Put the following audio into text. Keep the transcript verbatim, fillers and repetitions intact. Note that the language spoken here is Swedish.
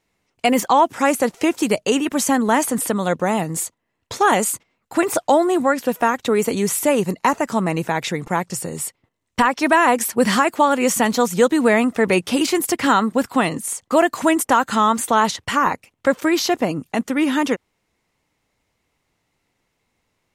And is all priced at fifty to eighty percent less than similar brands. Plus, Quince only works with factories that use safe and ethical manufacturing practices. Pack your bags with high-quality essentials you'll be wearing for vacations to come with Quince. Go to quince.com slash pack for free shipping and three hundred